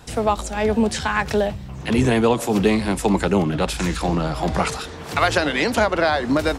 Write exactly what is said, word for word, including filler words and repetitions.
Verwacht waar je op moet schakelen. En iedereen wil ook voor, ding, voor elkaar doen. En dat vind ik gewoon, uh, gewoon prachtig. Wij zijn een infrabedrijf, maar dat